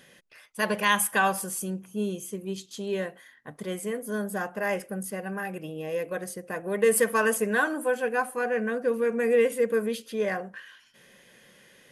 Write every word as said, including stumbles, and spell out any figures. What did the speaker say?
Sabe aquelas calças assim que você vestia há trezentos anos atrás, quando você era magrinha, e agora você tá gorda, e você fala assim: não, não vou jogar fora, não, que eu vou emagrecer para vestir ela.